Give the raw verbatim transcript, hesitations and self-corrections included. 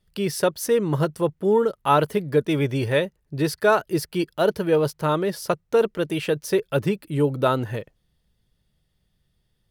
की सबसे महत्वपूर्ण आर्थिक गतिविधि है जिसका इसकी अर्थव्यवस्था में सत्तर प्रतिशत से अधिक योगदान है।